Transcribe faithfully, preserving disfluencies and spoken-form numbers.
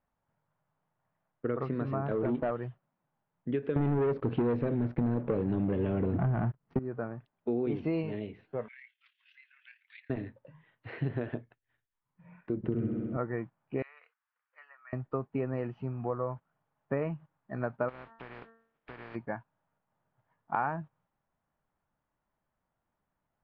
Próxima Próxima Centauri. Centauri. Yo también hubiera escogido esa más que nada por el nombre, la verdad. Ajá, sí, yo también. Uy, y sí, nice. Correcto. Tu turno. Ok, ¿qué elemento tiene el símbolo P en la tabla periódica? A,